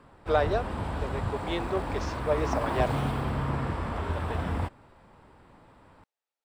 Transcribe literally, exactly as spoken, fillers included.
Playa, te recomiendo que si vayas a bañar.